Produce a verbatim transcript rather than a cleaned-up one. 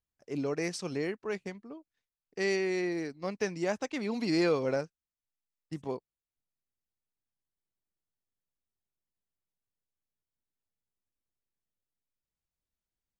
El Lore Soler, por ejemplo, eh, no entendía hasta que vi un video, ¿verdad? Tipo,